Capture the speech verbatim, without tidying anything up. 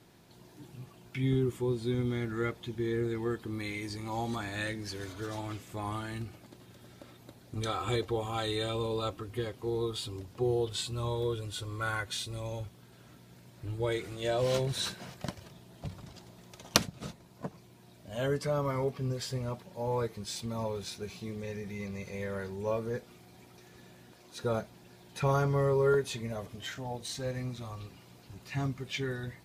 Beautiful zoom in Reptibator. They work amazing. All my eggs are growing fine. Got hypo high yellow leopard geckos, some bold snows, and some max snow, and white and yellows. And every time I open this thing up, all I can smell is the humidity in the air. I love it. It's got timer alerts. You can have controlled settings on the temperature.